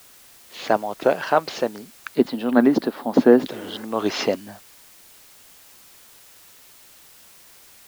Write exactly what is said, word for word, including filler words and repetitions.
Samantha Ramsamy est une journaliste française d'origine mauricienne.